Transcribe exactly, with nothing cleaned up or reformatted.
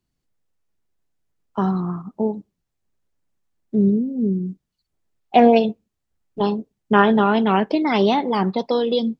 Ờ, ô, ừ. Ê, nói nói nói nói cái này á làm cho tôi liên